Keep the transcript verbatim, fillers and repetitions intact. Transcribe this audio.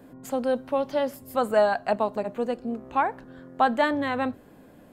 So the protest was uh, about like protecting the park, but then uh, when